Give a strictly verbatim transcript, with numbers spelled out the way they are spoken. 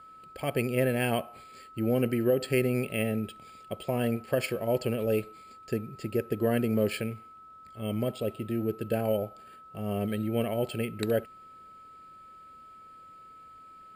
popping in and out. You want to be rotating and applying pressure alternately to, to get the grinding motion, uh, much like you do with the dowel, um, and you want to alternate direct.